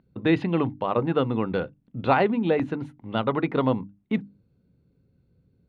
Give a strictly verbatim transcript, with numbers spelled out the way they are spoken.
നിർദ്ദേശങ്ങളും പറഞ്ഞു തന്നുകൊണ്ട് ഡ്രൈവിംഗ് ലൈസൻസ് നടപടിക്രമം